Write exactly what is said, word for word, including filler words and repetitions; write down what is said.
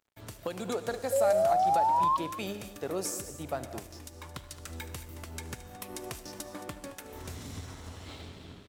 Penduduk terkesan akibat P K P terus dibantu.